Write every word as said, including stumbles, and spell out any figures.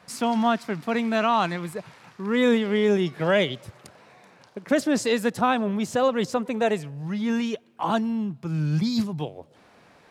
so much for putting that on. It was really, really great. Christmas is a time when we celebrate something that is really unbelievable.